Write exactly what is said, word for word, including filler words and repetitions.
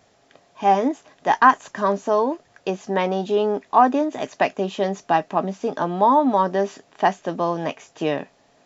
Hence, the Arts Council is managing audience expectations by promising a more modest festival next year